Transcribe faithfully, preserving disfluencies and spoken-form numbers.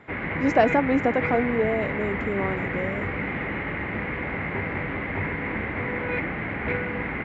just like somebody started calling me that and then it came on like that